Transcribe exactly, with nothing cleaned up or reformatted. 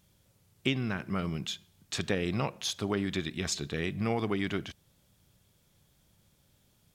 in that moment today, not the way you did it yesterday, nor the way you do it